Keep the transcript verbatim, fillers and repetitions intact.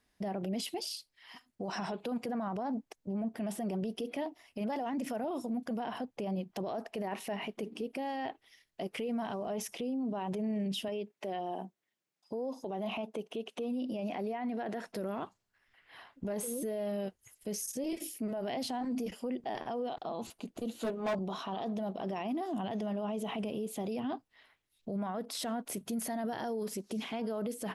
عربي مشمش، وهحطهم كده مع بعض، وممكن مثلا جنبيه كيكه. يعني بقى لو عندي فراغ ممكن بقى احط يعني طبقات كده، عارفه، حته كيكه، آه، كريمه او ايس كريم، وبعدين شويه آه، خوخ، وبعدين حته كيك تاني. يعني قال يعني بقى ده اختراع. بس آه، في الصيف ما بقاش عندي خلق قوي اقف كتير في المطبخ، على قد ما ابقى جعانه، على قد ما اللي هو عايزه حاجه ايه سريعه، وما اقعدش اقعد ستين سنه بقى وستين حاجه ولسه